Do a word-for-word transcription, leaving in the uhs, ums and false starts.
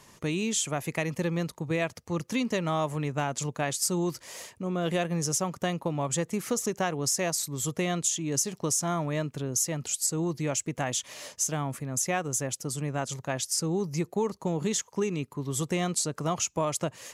O país vai ficar inteiramente coberto por trinta e nove unidades locais de saúde, numa reorganização que tem como objetivo facilitar o acesso dos utentes e a circulação entre centros de saúde e hospitais. Serão financiadas estas unidades locais de saúde de acordo com o risco clínico dos utentes a que dão resposta